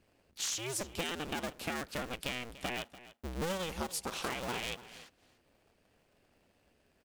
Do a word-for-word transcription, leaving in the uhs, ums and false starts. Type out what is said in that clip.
she's again another character in the game that really helps to highlight